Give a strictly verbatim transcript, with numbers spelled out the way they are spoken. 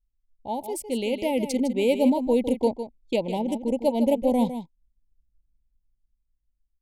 ஆபீஸ்க்கு லேட் ஆயிடுச்சுன்னு வேகமா போயிட்டு இருக்கோம். எவனாவது குறுக்க வந்துட போறான்.